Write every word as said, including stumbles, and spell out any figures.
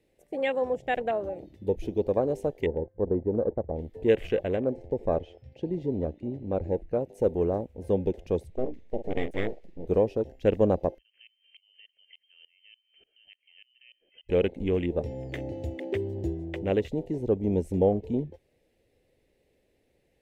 cyniawo-musztardowym. Do przygotowania sakiewek podejdziemy etapami. Pierwszy element to farsz, czyli ziemniaki, marchewka, cebula, ząbek czosnku, kukurydzy, groszek, czerwona papryka i oliwa. Naleśniki zrobimy z mąki,